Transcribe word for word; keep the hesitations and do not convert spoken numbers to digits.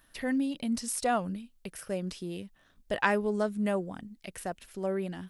"Turn me into stone," exclaimed he, "but I will love no one except Florina."